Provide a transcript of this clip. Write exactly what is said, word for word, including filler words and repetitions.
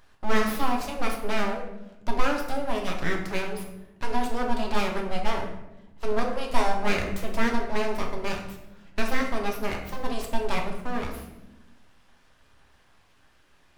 Well, sir, as you must know, the bells do ring at odd times, and there's nobody there when we go. And when we go round to draw the blinds at the nets, as often as not, somebody's been there before us.